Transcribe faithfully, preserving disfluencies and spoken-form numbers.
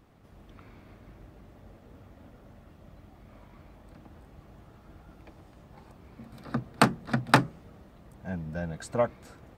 And then extract